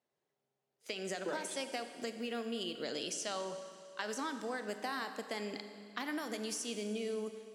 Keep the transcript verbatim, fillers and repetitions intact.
things out of right. plastic that like we don't need really. So I was on board with that, but then I don't know, then you see the new